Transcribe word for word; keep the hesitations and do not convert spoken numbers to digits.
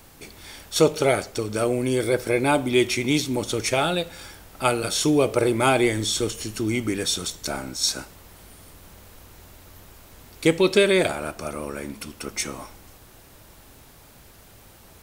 sottratto da un irrefrenabile cinismo sociale alla sua primaria e insostituibile sostanza. Che potere ha la parola in tutto ciò?